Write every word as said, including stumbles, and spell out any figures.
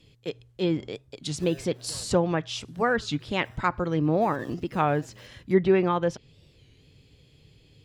it, it, it just makes it so much worse. You can't properly mourn because you're doing all this